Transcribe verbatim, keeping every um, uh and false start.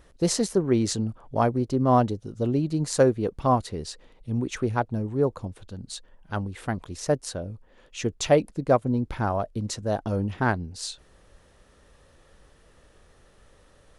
This is the reason why we demanded that the leading Soviet parties, in which we had no real confidence, and we frankly said so, should take the governing power into their own hands.